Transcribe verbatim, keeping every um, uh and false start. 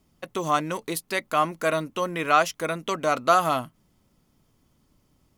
ਮੈਂ ਤੁਹਾਨੂੰ ਇਸ 'ਤੇ ਕੰਮ ਕਰਨ ਤੋਂ ਨਿਰਾਸ਼ ਕਰਨ ਤੋਂ ਡਰਦਾ ਹਾਂ।